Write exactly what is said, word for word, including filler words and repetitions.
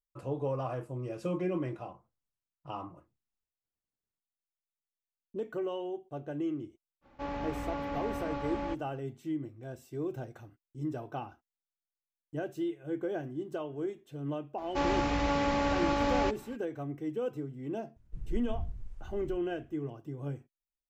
禱告啦，係奉耶穌基督名求，阿門。Niccolo Paganini 係十九世紀意大利著名嘅小提琴演奏家。有一次佢舉行演奏會，場內爆滿，突然之間佢小提琴其中一條弦呢斷咗，空中呢掉來掉去，